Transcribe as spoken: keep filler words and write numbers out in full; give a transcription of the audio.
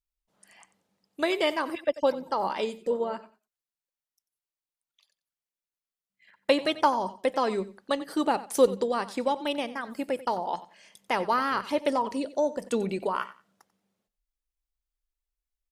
ไม่แนะนำให้ไปทนต่อไอตัวไปไปต่อไปต่ออยู่มันคือแบบส่วนตัวคิดว่าไม่แนะนำที่ไปต่อแต่ว่าให้ไปลองที่โอ้กับจูดีกว่า